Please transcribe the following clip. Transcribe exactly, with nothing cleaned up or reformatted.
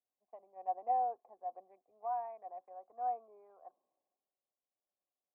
I'm sending you another note because I've been drinking wine and I feel like annoying you. And